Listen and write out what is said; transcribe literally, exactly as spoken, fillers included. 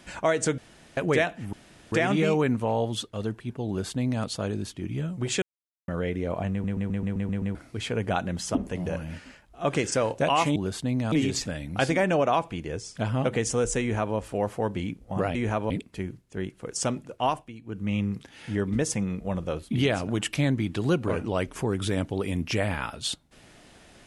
All right, so wait, down, radio downbeat. Involves other people listening outside of the studio? We should have a radio. I knew, knew, knew, knew, knew, knew. We should have gotten him something oh, to. Yeah. Okay, so that off listening out these things. I think I know what offbeat is. Uh-huh. Okay, so let's say you have a four four beat. One, right. You have a two, three, four. Some offbeat would mean you're missing one of those beats. Yeah, which can be deliberate. Right. Like, for example, in jazz.